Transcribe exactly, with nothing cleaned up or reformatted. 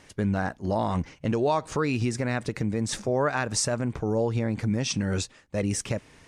It's been that long. And to walk free, he's going to have to convince four out of seven parole hearing commissioners that he's kept